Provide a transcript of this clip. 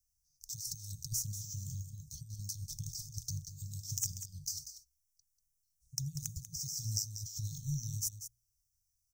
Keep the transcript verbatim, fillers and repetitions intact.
Just a definition of what commands are to be expected in each of the modes. The way the processing is actually only